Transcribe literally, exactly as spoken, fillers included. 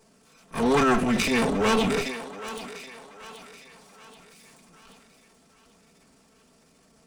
I wonder if we can't weld it.